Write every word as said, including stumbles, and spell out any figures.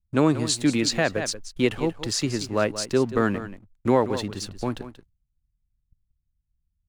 Knowing his studious habits, he had hoped to see his light still burning, nor was he disappointed.